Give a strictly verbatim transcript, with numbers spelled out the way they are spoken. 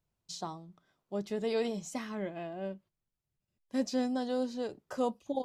伤，我觉得有点吓人。他真的就是磕破